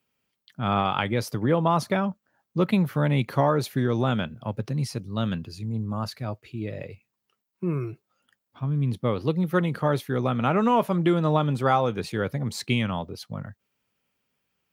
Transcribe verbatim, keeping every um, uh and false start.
Uh, I guess the real Moscow. Looking for any cars for your lemon. Oh, but then he said lemon. Does he mean Moscow, P A? Hmm. Probably means both. Looking for any cars for your lemon. I don't know if I'm doing the Lemons Rally this year. I think I'm skiing all this winter.